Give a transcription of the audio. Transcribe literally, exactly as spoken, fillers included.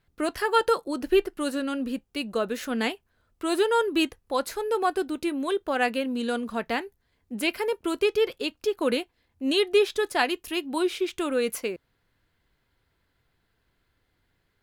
প্রথাগত উদ্ভিদ প্রজনন ভিত্তিক গবেষণায়, প্রজননবিদ পছন্দমতো দুটি মূল পরাগের মিলন ঘটান যেখানে প্রতিটির একটি করে নির্দিষ্ট চারিত্রিক বৈশিষ্ট্য রয়েছে।